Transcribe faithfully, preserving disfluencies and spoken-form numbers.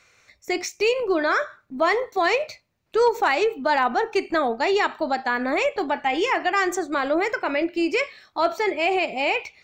Sixteen गुना one point two five बराबर कितना होगा ये आपको बताना है। तो बताइए, अगर आंसर्स मालूम है तो कमेंट कीजिए। ऑप्शन ए है एट,